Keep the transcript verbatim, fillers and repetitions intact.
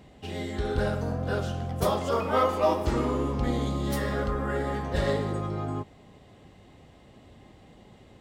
She left us, thoughts of her flow through me every day.